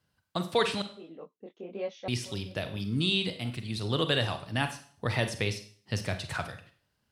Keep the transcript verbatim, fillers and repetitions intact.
Unfortunately, tranquillo, perché riesce a sleep that we need and could use a little bit of help. And that's where Headspace has got you covered.